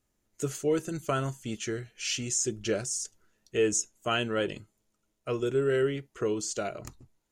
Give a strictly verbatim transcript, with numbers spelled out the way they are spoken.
The fourth and final feature she suggests is "fine writing", a literary prose style.